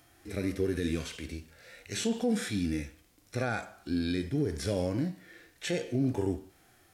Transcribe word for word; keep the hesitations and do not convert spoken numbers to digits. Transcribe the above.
traditori degli ospiti, e sul confine tra le due zone c'è un gruppo